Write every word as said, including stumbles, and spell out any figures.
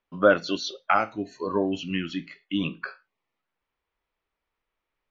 versus. Acuff Rose Music incorporated.